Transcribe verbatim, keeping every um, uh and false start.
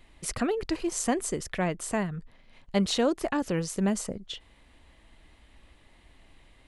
"He's coming to his senses," cried Sam, and showed the others the message.